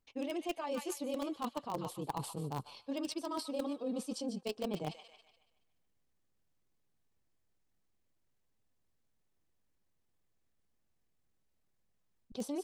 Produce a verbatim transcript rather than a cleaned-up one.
Hürrem'in tek gayesi Süleyman'ın tahta kalmasıydı aslında. Hürrem hiçbir zaman Süleyman'ın ölmesi için beklemedi. Kesinlikle